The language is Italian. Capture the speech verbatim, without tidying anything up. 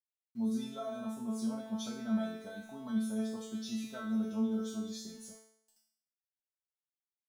Mozilla è una fondazione con sede in America, il cui manifesto specifica le ragioni della sua esistenza.